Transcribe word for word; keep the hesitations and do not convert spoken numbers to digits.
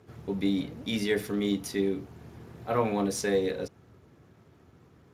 will be easier for me to, I don't want to say a